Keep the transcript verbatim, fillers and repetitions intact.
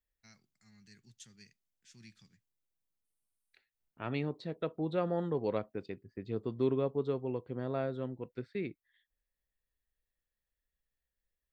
আমাদের উৎসবে শরিক হবে? আমি হচ্ছে একটা পূজা মণ্ডপও রাখতে চাইতেছি। যেহেতু দুর্গাপূজা উপলক্ষে মেলা আয়োজন করতেছি।